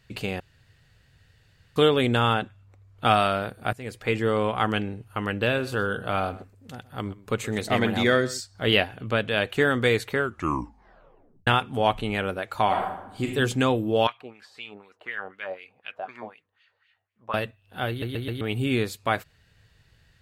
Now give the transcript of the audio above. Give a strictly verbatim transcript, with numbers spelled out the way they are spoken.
you can. Clearly not. Uh, I think it's Pedro Armand, Armendez, or uh, I'm butchering his name. Armendariz. Oh yeah, but uh, Kerim Bey's character not walking out of that car. He, there's no walking scene with Kerim Bey at that mm-hmm. point. But uh, I mean, he is by